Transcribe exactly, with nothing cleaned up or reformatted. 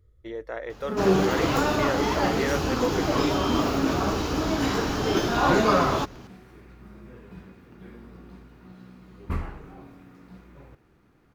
eta etorkizunari adierazteko kezkaz.